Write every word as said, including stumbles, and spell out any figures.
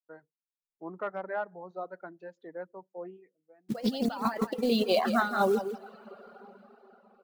पे। उनका घर यार बहुत ज्यादा कंजेस्टेड है, तो कोई वही बाहर के लिए हाँ